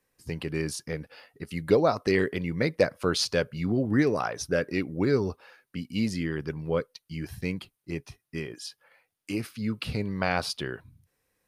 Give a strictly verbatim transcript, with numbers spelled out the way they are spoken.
think it is. And if you go out there and you make that first step, you will realize that it will be easier than what you think it is. If you can master